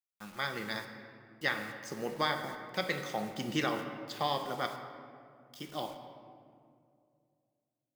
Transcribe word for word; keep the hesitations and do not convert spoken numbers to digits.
มากเลยนะอย่างสมมุติว่าแบบถ้าเป็นของกินที่เราชอบแล้วแบบคิดออก